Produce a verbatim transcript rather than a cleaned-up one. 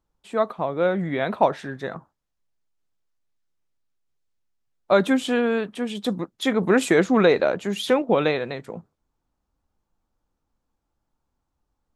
需要考个语言考试这样。呃，就是就是这不这个不是学术类的，就是生活类的那种。